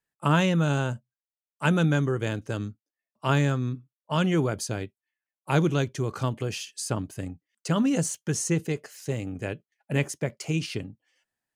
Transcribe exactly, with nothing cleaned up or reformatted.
I am a, I'm a member of Anthem. I am on your website. I would like to accomplish something. Tell me a specific thing, that an expectation